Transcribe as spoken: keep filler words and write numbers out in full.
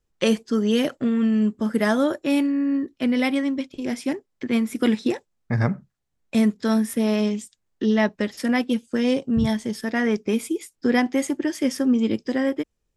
estudié un posgrado en, en el área de investigación de, en psicología. Ajá. Entonces, la persona que fue mi asesora de tesis durante ese proceso, mi directora de tesis,